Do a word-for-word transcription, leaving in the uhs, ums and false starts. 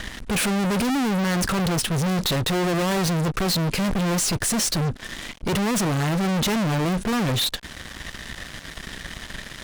But from the beginning of man's contest with nature to the rise of the present capitalistic system, it was alive and generally flourished.